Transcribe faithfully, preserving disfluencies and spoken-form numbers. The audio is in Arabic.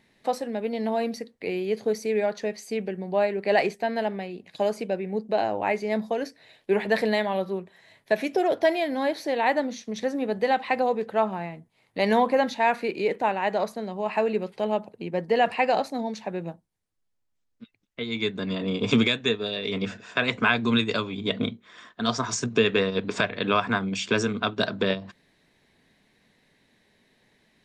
فاصل ما بين إن هو يمسك يدخل السرير ويقعد شوية في السرير بالموبايل وكده، لأ يستنى لمّا ي خلاص يبقى بيموت بقى وعايز ينام خالص، ويروح داخل نايم على طول. ففي طرق تانية إن هو يفصل العادة مش مش لازم يبدّلها بحاجة هو بيكرهها يعني، لإن هو كده مش هيعرف ي يقطع العادة أصلًا لو هو حاول يبطّلها ب يبدّلها بحاجة أصلًا هو مش حاببها. حقيقي جدًا، يعني بجد ب يعني ف فرقت معايا الجملة دي أوي، يعني أنا أصلًا حسيت ب ب بفرق، اللي هو إحنا مش لازم أبدأ ب